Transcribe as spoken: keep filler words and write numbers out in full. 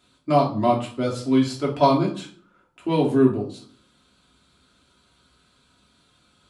Not much, Vasily Stepanich. Twelve rubles.